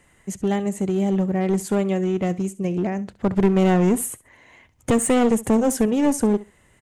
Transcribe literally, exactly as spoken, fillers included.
Mis planes serían lograr el sueño de ir a Disneyland por primera vez, ya sea el de Estados Unidos o el